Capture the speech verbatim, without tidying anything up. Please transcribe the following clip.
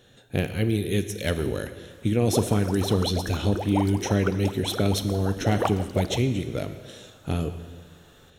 I mean, it's everywhere. You can also find resources to help you try to make your spouse more attractive by changing them. Uh,